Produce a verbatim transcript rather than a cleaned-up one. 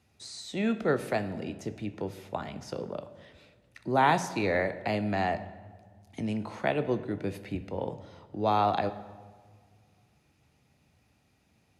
super friendly to people flying solo. Last year, I met an incredible group of people while I